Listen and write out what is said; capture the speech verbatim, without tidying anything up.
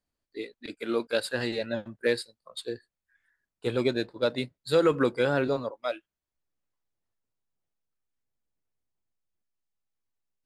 de, de qué es lo que haces allá en la empresa, entonces, qué es lo que te toca a ti. Eso de los bloqueos es algo normal.